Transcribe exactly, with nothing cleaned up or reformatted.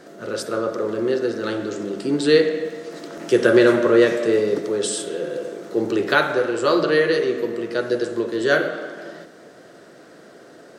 Arrastrava problemes des de l'any dos mil quinze, que també era un projecte pues, eh, complicat de resoldre i complicat de desbloquejar.